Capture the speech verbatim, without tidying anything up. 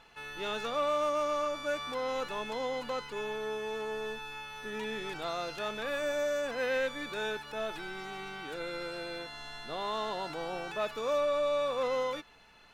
Viens avec moi dans mon bateau, tu n'as jamais vu de ta vie dans mon bateau.